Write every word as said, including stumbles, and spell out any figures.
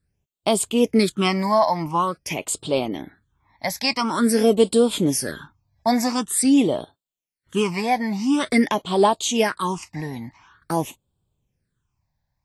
Es geht nicht mehr nur um Vortex-Pläne. Es geht um unsere Bedürfnisse, unsere Ziele. Wir werden hier in Appalachia aufblühen, auf